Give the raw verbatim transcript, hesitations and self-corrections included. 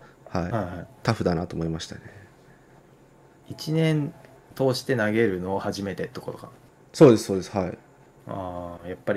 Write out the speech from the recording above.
はいはいはい、タフだなと思いましたね。いちねん通して投げるのを初めてってことか。そうですそうです、はい。ああ、やっぱり